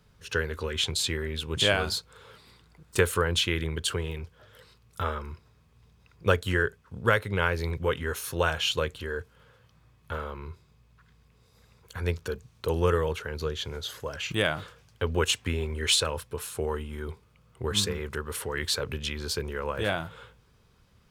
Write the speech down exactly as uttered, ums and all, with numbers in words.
during the Galatians series, which yeah. was differentiating between, um, like you're recognizing what your flesh, like your, um, I think the, the literal translation is flesh. Yeah. Which being yourself before you were mm-hmm. saved or before you accepted Jesus into your life. Yeah.